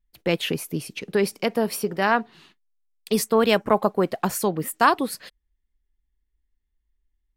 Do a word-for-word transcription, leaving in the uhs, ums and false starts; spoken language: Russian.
пять-шесть тысяч. То есть это всегда история про какой-то особый статус.